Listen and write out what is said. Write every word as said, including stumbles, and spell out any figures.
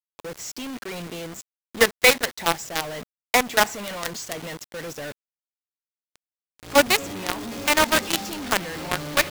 with steamed green beans, your favorite tossed salad, and dressing and orange segments for dessert. For this meal, and over eighteen hundred more quick,